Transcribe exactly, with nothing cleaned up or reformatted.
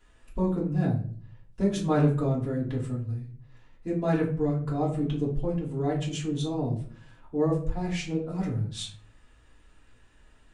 Spoken then, things might have gone very differently. It might have brought Godfrey to the point of righteous resolve or of passionate utterance.